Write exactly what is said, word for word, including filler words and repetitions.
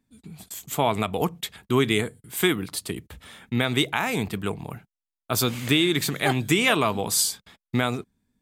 falna bort, då är det fult typ. Men vi är ju inte blommor. Alltså det är ju liksom en del av oss. Men